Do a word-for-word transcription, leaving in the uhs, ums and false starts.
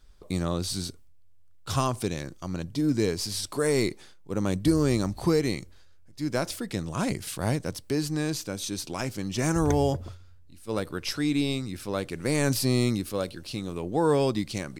You know, this is confident. I'm going to do this. This is great. What am I doing? I'm quitting. Dude, that's freaking life, right? That's business. That's just life in general. You feel like retreating. You feel like advancing. You feel like you're king of the world. You can't